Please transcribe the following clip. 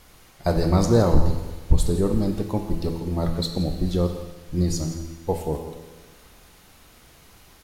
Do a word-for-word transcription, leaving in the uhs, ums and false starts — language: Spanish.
Además de Audi, posteriormente compitió con marcas como Peugeot, Nissan o Ford.